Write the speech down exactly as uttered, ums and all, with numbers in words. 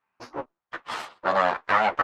나는 병이